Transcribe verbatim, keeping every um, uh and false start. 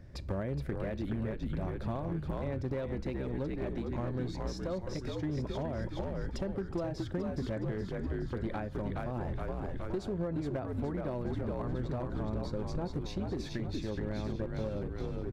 It's Brian for Gadget Unit dot com, and today I'll be taking a look at the Armor's Stealth Extreme R tempered glass screen protector for the iPhone five. This will run you about forty dollars from Armors dot com, so it's not the cheapest screen shield around, but the